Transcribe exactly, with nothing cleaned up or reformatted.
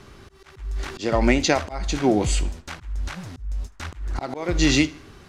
Geralmente é a parte do osso. Agora digite